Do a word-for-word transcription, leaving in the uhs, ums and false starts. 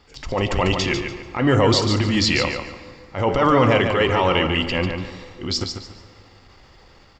twenty twenty-two. I'm your host, Lou DiVizio. I hope everyone had a great holiday weekend. It was the